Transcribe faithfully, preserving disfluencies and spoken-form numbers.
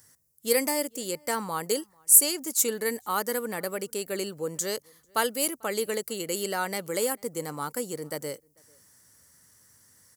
இரண்டாயிரத்தி எட்டாம் ஆண்டில், சேவ் தி சில்ட்ரன் ஆதரவு நடவடிக்கைகளில் ஒன்று பல்வேறு பள்ளிகளுக்கு இடையிலான விளையாட்டு தினமாக இருந்தது.